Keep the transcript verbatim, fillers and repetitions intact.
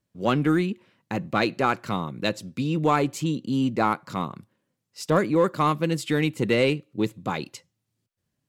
Wondery at byte dot com. That's B Y T E dot com. Start your confidence journey today with Byte.